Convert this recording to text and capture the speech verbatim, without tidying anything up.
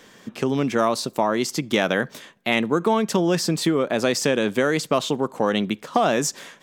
Kilimanjaro safaris together. And we're going to listen to, as I said, a very special recording because